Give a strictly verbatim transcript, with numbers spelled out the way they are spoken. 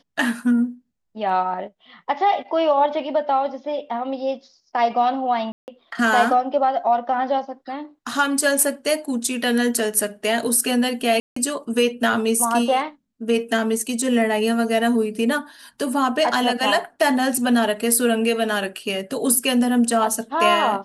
यार अच्छा, कोई और जगह बताओ, जैसे हम ये साइगॉन हो आएंगे, हाँ, साइगॉन के बाद और कहाँ जा सकते हैं? हम चल सकते हैं, कूची टनल चल सकते हैं। उसके अंदर क्या है कि जो वियतनामीज वहाँ की क्या है? वियतनामीज की जो लड़ाइयाँ वगैरह हुई थी ना, तो वहां पे अच्छा अलग अच्छा। अलग टनल्स बना रखे हैं, सुरंगें बना रखी है, तो उसके अंदर हम जा अच्छा सकते हैं।